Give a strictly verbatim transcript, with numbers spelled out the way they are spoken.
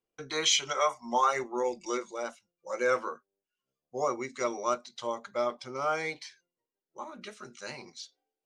edition of My World, Live, Laugh, Whatever. Boy, we've got a lot to talk about tonight. A lot of different things.